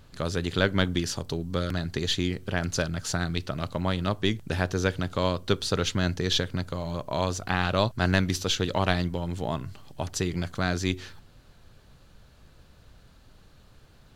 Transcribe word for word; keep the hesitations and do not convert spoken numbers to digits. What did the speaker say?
az egyik legmegbízhatóbb mentési rendszernek számítanak a mai napig, de hát ezeknek a többszörös mentéseknek a, az ára már nem biztos, hogy arányban van a cégnek kvázi